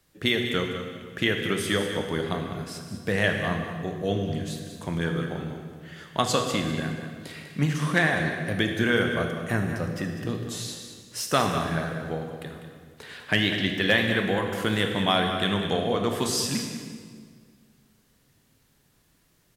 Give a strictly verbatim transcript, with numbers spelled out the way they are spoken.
Peter, Petrus, Jakob och Johannes, bävan och ångest kom över honom. Och han sa till dem: min själ är bedrövad ända till döds. Stanna här och vaka. Han gick lite längre bort, föll ner på marken och bad och få slippa